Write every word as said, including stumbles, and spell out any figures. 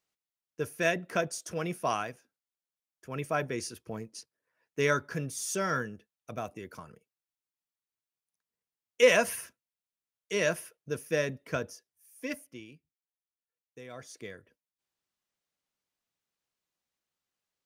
The Fed cuts twenty-five, twenty-five basis points. They are concerned about the economy. If, if the Fed cuts fifty, they are scared.